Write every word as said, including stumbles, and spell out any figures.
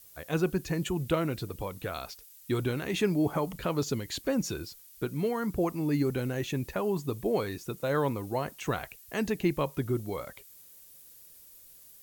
as a potential donor to the podcast. Your donation will help cover some expenses, but more importantly, your donation tells the boys that they are on the right track and to keep up the good work.